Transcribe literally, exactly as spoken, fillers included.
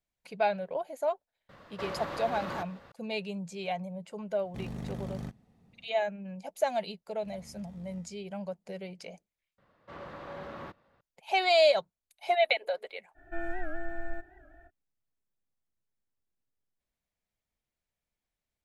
기반으로 해서 이게 적정한 감 금액인지 아니면 좀 더 우리 쪽으로 유리한 협상을 이끌어낼 수는 없는지 이런 것들을 이제 해외 업 해외 벤더들이랑.